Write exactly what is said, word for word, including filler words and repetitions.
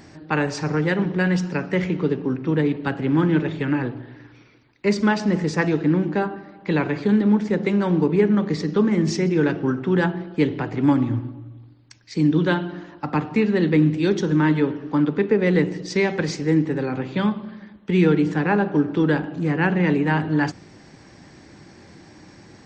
para desarrollar un plan estratégico de cultura y patrimonio regional. Es más necesario que nunca que la región de Murcia tenga un gobierno que se tome en serio la cultura y el patrimonio. Sin duda, a partir del veintiocho de mayo, cuando Pepe Vélez sea presidente de la región, priorizará la cultura y hará realidad las